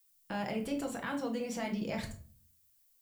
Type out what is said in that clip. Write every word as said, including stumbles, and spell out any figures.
Uh, en ik denk dat er een aantal dingen zijn die echt